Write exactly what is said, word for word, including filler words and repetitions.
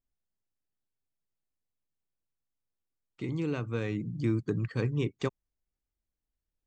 kiểu như là về dự định khởi nghiệp trong